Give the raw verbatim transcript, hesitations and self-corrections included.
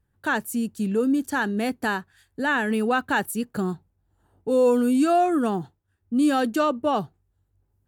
wákàtí kìlómítà mẹ́ta láàárín wákàtí kan. Oòrùn yóò ràn ní Ọjọ́bọ̀.